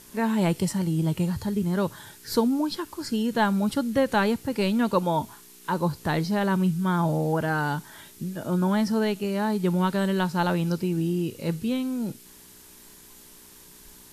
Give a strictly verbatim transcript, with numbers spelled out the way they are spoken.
Ay, hay que salir, hay que gastar dinero. Son muchas cositas, muchos detalles pequeños como acostarse a la misma hora. No, no eso de que, ay, yo me voy a quedar en la sala viendo T V. Es bien...